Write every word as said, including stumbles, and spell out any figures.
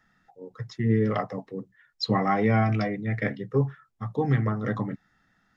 kecil ataupun swalayan lainnya kayak gitu, aku memang rekomendasi